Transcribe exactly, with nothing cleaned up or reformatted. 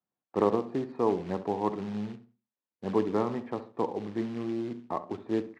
Proroci jsou nepohodlní, neboť velmi často obviňují a usvědčují